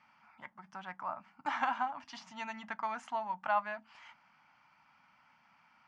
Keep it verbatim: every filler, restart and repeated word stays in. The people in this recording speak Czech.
jak bych to řekla, v češtině není takové slovo, právě